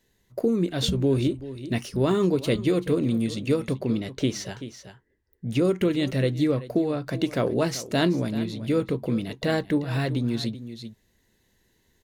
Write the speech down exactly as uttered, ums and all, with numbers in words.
kumi asubuhi na kiwango cha joto ni nyuzi joto kumi na tisa. Joto linatarajiwa kuwa katika wastani wa nyuzi joto kumi na tatu hadi nyuzi